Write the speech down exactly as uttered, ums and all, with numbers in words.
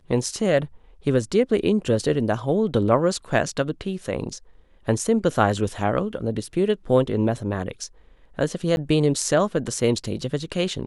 Instead, he was deeply interested in the whole dolorous quest of the tea things, and sympathized with Harold on the disputed point in mathematics, as if he had been himself at the same stage of education.